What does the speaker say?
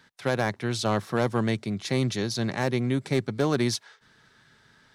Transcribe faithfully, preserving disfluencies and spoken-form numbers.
Threat actors are forever making changes and adding new capabilities